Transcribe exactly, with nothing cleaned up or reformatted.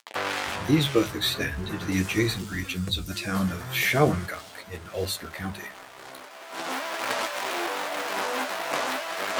These both extend into the adjacent regions of the town of Shawangunk in Ulster County.